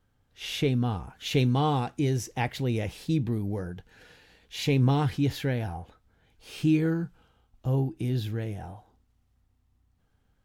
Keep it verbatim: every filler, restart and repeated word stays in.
Shema. Shema is actually a Hebrew word. Shema Yisrael. Hear, O Israel.